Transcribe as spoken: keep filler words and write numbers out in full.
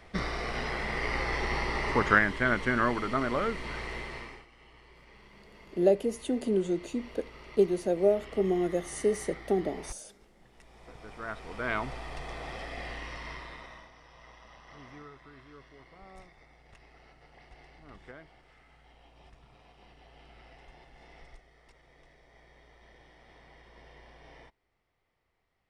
Fortran antenna tuner over to dummy load. La question qui nous occupe est de savoir comment inverser cette tendance. Set this rascal down. zero three zero four five. Okay.